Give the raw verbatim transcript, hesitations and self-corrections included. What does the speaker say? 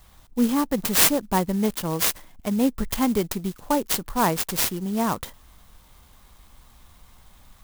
We happened to sit by the Mitchells, and they pretended to be quite surprised to see me out.